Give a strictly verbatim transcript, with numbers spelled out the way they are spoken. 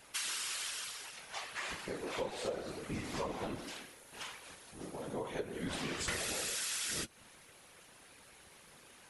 Okay, with both sides of the bead broken, we want to go ahead and use the example.